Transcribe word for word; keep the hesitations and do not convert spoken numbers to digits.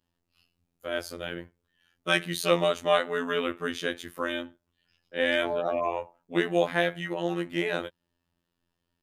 Fascinating. Thank you so much, Mike. We really appreciate you, friend. And All right. uh, we will have you on again.